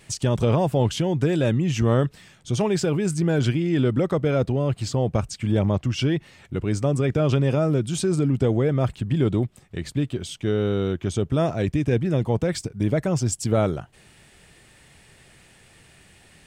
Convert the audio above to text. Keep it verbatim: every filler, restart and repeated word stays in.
ce qui entrera en fonction dès la mi-juin. Ce sont les services d'imagerie et le bloc opératoire qui sont particulièrement touchés. Le président-directeur général du C I S de l'Outaouais, Marc Bilodeau, explique ce que, que ce plan a été établi dans le contexte des vacances estivales.